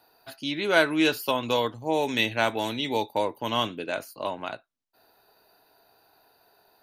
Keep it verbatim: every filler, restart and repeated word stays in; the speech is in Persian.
سختگیری بر روی استانداردها و مهربانی با کارکنان به دست آمد.